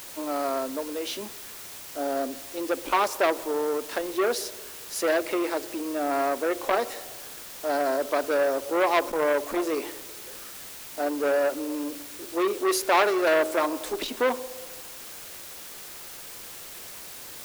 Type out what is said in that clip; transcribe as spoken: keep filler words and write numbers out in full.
uh, nomination. Um, in the past of uh, ten years, C I K has been uh, very quiet, uh, but uh, grew up uh, crazy. And uh, we, we started uh, from two people.